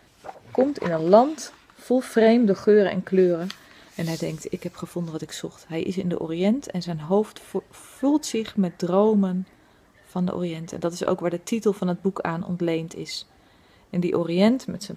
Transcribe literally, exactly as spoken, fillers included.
komt in een land vol vreemde geuren en kleuren. En hij denkt, ik heb gevonden wat ik zocht. Hij is in de Oriënt en zijn hoofd vult zich met dromen van de Oriënt. En dat is ook waar de titel van het boek aan ontleend is. En die Oriënt met zijn